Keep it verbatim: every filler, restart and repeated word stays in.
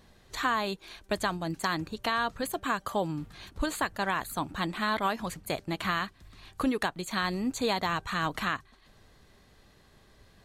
ไทยประจำวันจันทร์ที่เก้าพฤษภาคมพุทธศักราชสองพันห้าร้อยหกสิบเจ็ดนะคะคุณอยู่กับดิฉันชยาดาพาวค่ะ